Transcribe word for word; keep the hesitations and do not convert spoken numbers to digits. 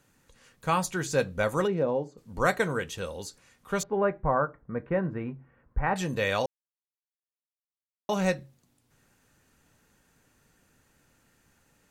Koster said Beverly Hills, Breckenridge Hills, Crystal Lake Park, McKenzie, Pagendale all had